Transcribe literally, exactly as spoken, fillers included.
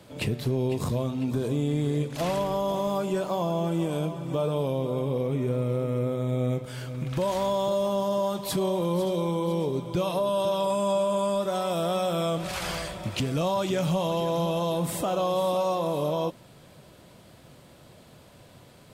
که تو خوانده ای آیه آیه برایم، با تو دارم گلایه ها فرا